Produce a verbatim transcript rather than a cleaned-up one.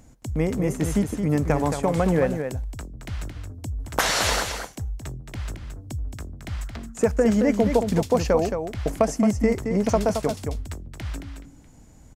mais nécessite une intervention manuelle. Certains gilets comportent une poche à eau pour faciliter l'hydratation.